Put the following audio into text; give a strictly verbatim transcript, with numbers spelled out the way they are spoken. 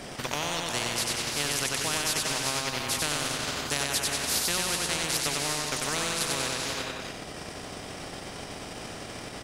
All of these is the classic mahogany stone that still retains the warmth of rosewood.